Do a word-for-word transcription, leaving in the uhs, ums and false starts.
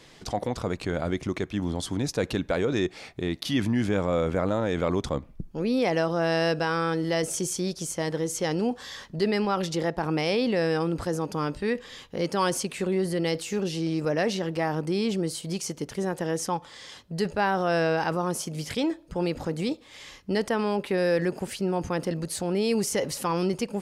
Cette rencontre avec, avec l'Ocapi, vous vous en souvenez, c'était à quelle période et, et qui est venu vers, vers l'un et vers l'autre? Oui, alors euh, ben, la C C I qui s'est adressée à nous, de mémoire, je dirais par mail, euh, en nous présentant un peu. Étant assez curieuse de nature, j'ai voilà, j'ai regardé, je me suis dit que c'était très intéressant de par euh, avoir un site vitrine pour mes produits, notamment que le confinement pointait le bout de son nez, où enfin, on était confinés